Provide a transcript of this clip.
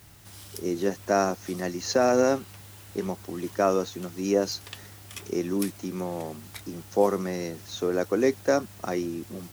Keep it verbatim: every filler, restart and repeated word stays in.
eh, ya está finalizada. Hemos publicado hace unos días el último informe sobre la colecta. Hay un